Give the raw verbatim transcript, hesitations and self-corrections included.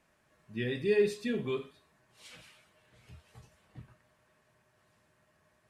The idea is still good.